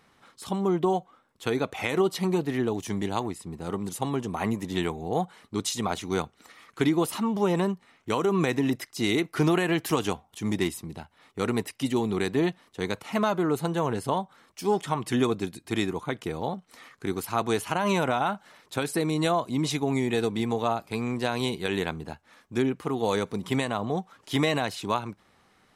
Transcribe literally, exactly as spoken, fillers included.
선물도 저희가 배로 챙겨드리려고 준비를 하고 있습니다. 여러분들 선물 좀 많이 드리려고 놓치지 마시고요. 그리고 삼 부에는 여름 메들리 특집 그 노래를 틀어줘 준비되어 있습니다. 여름에 듣기 좋은 노래들 저희가 테마별로 선정을 해서 쭉 한번 들려드리도록 할게요. 그리고 사 부에 사랑해요라 절세미녀 임시공휴일에도 미모가 굉장히 열일합니다. 늘 푸르고 어여쁜 김혜나무 김혜나 씨와 함께